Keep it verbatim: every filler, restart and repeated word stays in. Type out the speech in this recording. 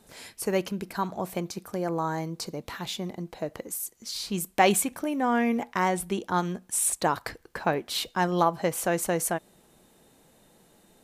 so they can become authentically aligned to their passion and purpose. She's basically known as the Unstuck Coach. I love her so, so, so.